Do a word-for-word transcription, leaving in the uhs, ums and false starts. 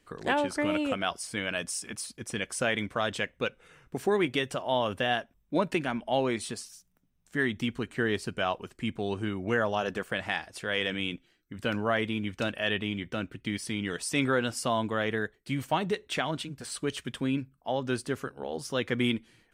which oh, is going to come out soon. It's it's it's an exciting project. But before we get to all of that, one thing I'm always just very deeply curious about with people who wear a lot of different hats, right? I mean, you've done writing, you've done editing, you've done producing, you're a singer and a songwriter. Do you find it challenging to switch between all of those different roles? Like, I mean,